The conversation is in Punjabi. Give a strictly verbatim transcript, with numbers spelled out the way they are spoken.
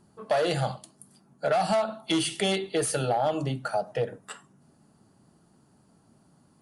ਪਏ ਹਾਂ ਰਾਹ ਇਸ਼ਕੇ ਇਸਲਾਮ ਦੀ ਖਾਤਿਰ